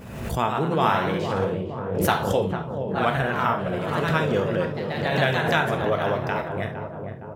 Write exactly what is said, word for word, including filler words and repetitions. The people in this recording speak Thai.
ความวุ่นวายในเชิงสังคมวัฒนธรรมอะไรค่อนข้างเยอะเลยดังนั้นการสำรวจอวกาศเนี่ย